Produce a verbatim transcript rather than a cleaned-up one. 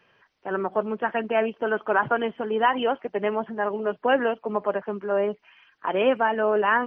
que a lo mejor mucha gente ha visto los corazones solidarios que tenemos en algunos pueblos, como por ejemplo es Arévalo, Langa,